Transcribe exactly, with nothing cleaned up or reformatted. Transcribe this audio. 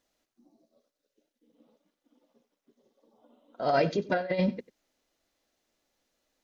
Ay, qué padre.